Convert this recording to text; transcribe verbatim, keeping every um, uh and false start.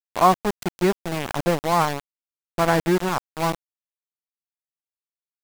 also to give me other wives, but I do not want